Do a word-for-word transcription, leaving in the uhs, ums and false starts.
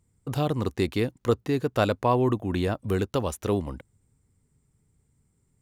ധാർ നൃത്യയ്ക്ക് പ്രത്യേക തലപ്പാവോടുകൂടിയ വെളുത്ത വസ്ത്രവുമുണ്ട്.